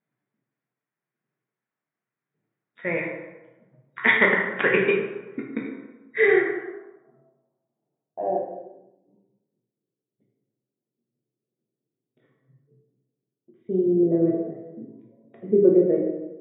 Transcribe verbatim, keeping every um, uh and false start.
Sí, sí. Eh, sí, la verdad, sí. Así porque soy.